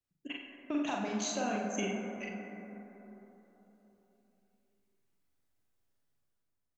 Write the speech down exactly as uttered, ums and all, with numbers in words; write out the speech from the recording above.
Tá bem distante.